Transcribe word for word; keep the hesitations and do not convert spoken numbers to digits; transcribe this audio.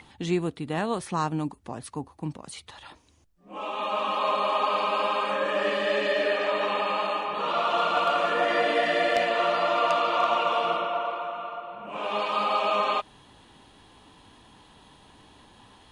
Život i delo slavnog poljskog kompozitora.